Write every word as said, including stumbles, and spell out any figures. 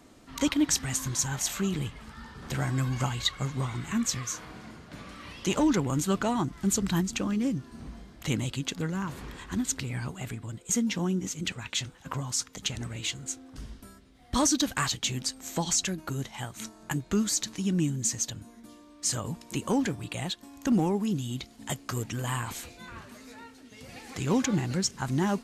They can express themselves freely. There are no right or wrong answers. The older ones look on and sometimes join in. They make each other laugh, and it's clear how everyone is enjoying this interaction across the generations. Positive attitudes foster good health and boost the immune system. So, the older we get, the more we need a good laugh. The older members have now